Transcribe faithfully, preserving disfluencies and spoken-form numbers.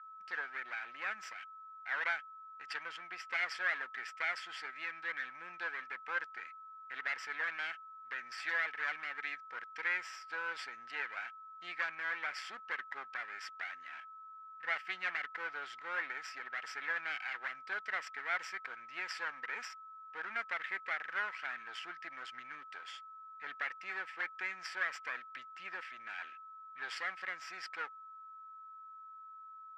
dentro de la alianza. Ahora, echemos un vistazo a lo que está sucediendo en el mundo del deporte. El Barcelona venció al Real Madrid por tres dos en Lleva y ganó la Supercopa de España. Rafinha marcó dos goles y el Barcelona aguantó tras quedarse con diez hombres por una tarjeta roja en los últimos minutos. El partido fue tenso hasta el pitido final. Los San Francisco